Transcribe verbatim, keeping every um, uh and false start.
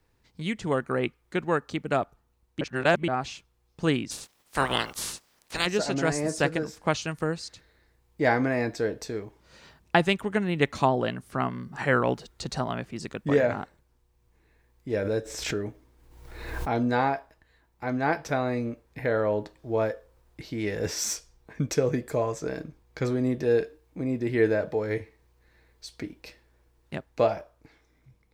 You two are great. Good work. Keep it up. Josh, please, for once. Can I just so address the second this? question first? Yeah, I'm going to answer it too. I think we're going to need a call in from Harold to tell him if he's a good boy yeah. or not. Yeah, that's true. I'm not I'm not telling Harold what he is until he calls in, cuz we need to we need to hear that boy speak. Yep. But